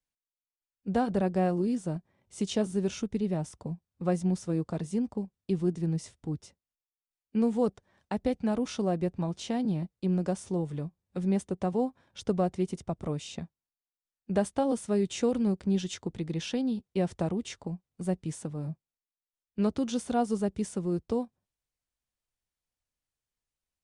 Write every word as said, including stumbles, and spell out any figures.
Да, дорогая Луиза, сейчас завершу перевязку, возьму свою корзинку и выдвинусь в путь. Ну вот, опять нарушила обет молчания и многословлю, вместо того, чтобы ответить попроще. Достала свою черную книжечку прегрешений и авторучку, записываю. Но тут же сразу записываю то,